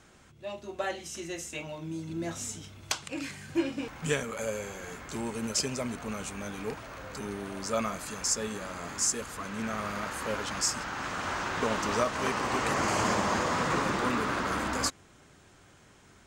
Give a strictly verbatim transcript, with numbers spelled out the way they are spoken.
Donc, tu vas ici, c'est mon mini. Merci. Bien, tu remercies nous avons pour le journal. Tu as fiancé à Sœur Fanny, frère Jancy. Donc, tu as prêt pour répondre à l'invitation.